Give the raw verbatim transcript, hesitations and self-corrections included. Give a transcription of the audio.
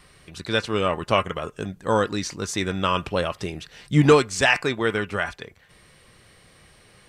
because that's what we're talking about, and, or at least let's see the non-playoff teams. You know exactly where they're drafting.